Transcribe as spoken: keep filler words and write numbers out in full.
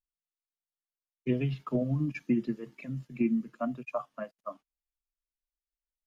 Erich Cohn spielte Wettkämpfe gegen bekannte Schachmeister.